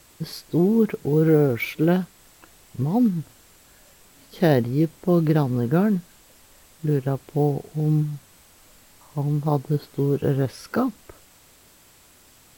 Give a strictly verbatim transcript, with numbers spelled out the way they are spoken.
En stor og rørsle mann, kjerrig på grannegarden, lurer på om han hadde stor redskap.